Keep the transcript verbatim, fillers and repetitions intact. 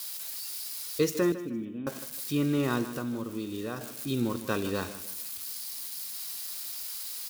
Esta enfermedad tiene alta morbilidad y mortalidad.